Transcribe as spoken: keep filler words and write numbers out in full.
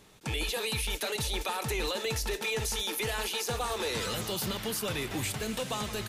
Nejžavější taneční party Lemix The P M C vyráží za vámi. Letos naposledy už tento pátek